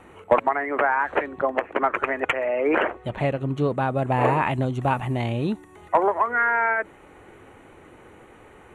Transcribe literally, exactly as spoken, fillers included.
Còn bọn anh ra xin công một mặt của mình thế. Dạ phê ra công chúa ba ba ba, anh nói chú ba này. Ông lúc ông